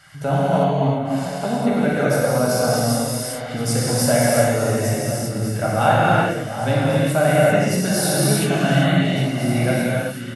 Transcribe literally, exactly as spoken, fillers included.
Então, algum, algum tipo daquelas colaborações que você consegue fazer receitas do trabalho, vem com diferentes pessoas também, de